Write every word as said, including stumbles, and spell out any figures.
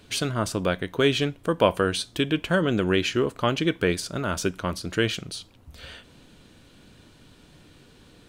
Pearson-Hasselbalch equation for buffers to determine the ratio of conjugate base and acid concentrations.